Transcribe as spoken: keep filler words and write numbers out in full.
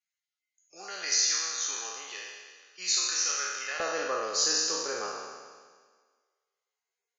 Una lesión en su rodilla hizo que se retirara del baloncesto prematuro.